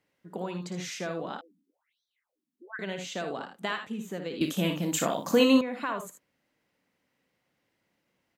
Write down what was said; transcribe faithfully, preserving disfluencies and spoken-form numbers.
going to show up. We're going to show up. That piece of it you can't control. Cleaning your house.